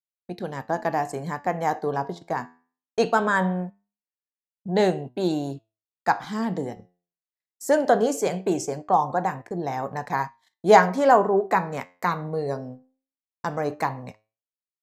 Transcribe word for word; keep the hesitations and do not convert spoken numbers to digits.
มิถุนากรกฎาสิงหากันยาตุลาพฤศจิกาอีกประมาณหนึ่งปีกับห้าเดือนซึ่งตอนนี้เสียงปี่เสียงกลองก็ดังขึ้นแล้วนะคะอย่างที่เรารู้กันเนี่ยการเมืองอเมริกันเนี่ย